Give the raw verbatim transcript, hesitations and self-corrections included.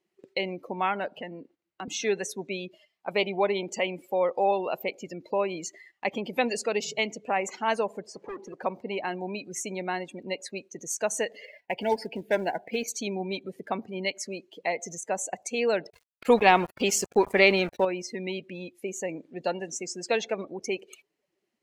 in Kilmarnock, and I'm sure this will be a very worrying time for all affected employees. I can confirm that Scottish Enterprise has offered support to the company and will meet with senior management next week to discuss it. I can also confirm that our PACE team will meet with the company next week uh, to discuss a tailored programme of PACE support for any employees who may be facing redundancy. So the Scottish Government will take